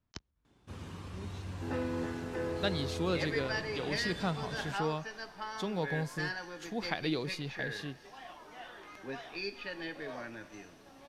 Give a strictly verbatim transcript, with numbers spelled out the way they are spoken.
那你说的这个游戏的看好是说中国公司出海的游戏，还是